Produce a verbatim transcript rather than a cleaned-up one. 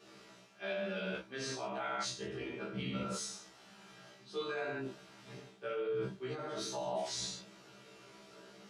and uh, misconduct between the peoples. So then uh, we have to solve